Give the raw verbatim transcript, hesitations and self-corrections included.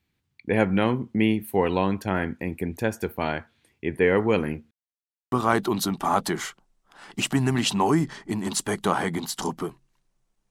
They have known me for a long time and can testify, if they are willing. Bereit und sympathisch. Ich bin nämlich neu in Inspektor Higgins' Truppe.